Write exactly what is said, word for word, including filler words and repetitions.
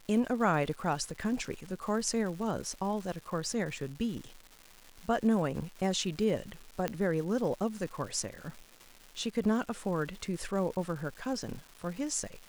In a ride across the country, the Corsair was all that a Corsair should be. But knowing, as she did, but very little of the Corsair, she could not afford to throw over her cousin for his sake.